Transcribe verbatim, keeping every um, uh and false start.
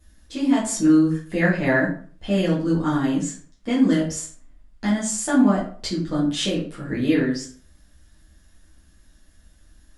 She had smooth, fair hair, pale blue eyes, thin lips, and a somewhat too plump shape for her years.